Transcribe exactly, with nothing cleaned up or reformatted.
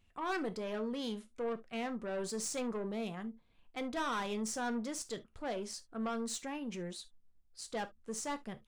Armadale leave Thorpe Ambrose a single man, and die in some distant place among strangers. Step the second.